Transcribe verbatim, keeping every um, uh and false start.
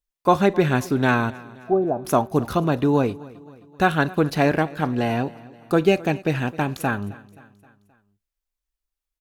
ก็ให้ไปหาสุนากล้วยหลำสองคนเข้ามาด้วยทหารคนใช้รับคำแล้วก็แยกกันไปหาตามสั่ง